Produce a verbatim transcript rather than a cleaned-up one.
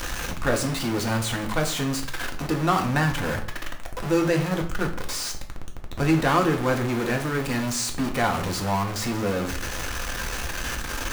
Present, he was answering questions that did not matter, though they had a purpose. But he doubted whether he would ever again speak out as long as he lived.